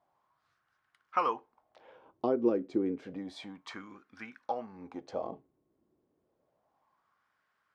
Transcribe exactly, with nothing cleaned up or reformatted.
Hello. I'd like to introduce you to the Om guitar.